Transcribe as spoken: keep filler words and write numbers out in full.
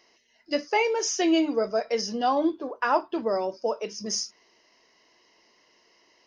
The famous Singing River is known throughout the world for its mysterious